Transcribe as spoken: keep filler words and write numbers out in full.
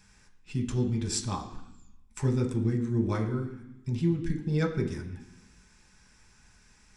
He told me to stop, for that the way grew wider, and he would pick me up again.